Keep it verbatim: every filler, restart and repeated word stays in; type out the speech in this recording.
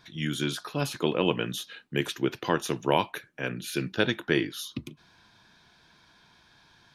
uses classical elements mixed with parts of rock and synthetic bass.